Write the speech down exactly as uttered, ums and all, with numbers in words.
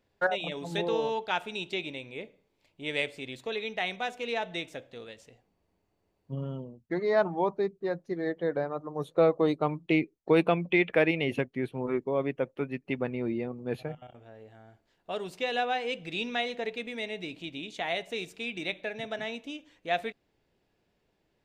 नहीं है, उससे तो काफी नीचे गिनेंगे ये वेब सीरीज को, लेकिन टाइम पास के लिए आप देख सकते हो वैसे। हम्म क्योंकि यार वो तो इतनी अच्छी रेटेड है, मतलब उसका कोई कम्पटी कोई कम्पीट कर ही नहीं सकती उस मूवी को अभी तक तो, जितनी बनी हुई है उनमें से। हाँ भाई हाँ। और उसके अलावा एक ग्रीन माइल करके भी मैंने देखी थी, शायद से इसके ही डायरेक्टर ने बनाई थी या फिर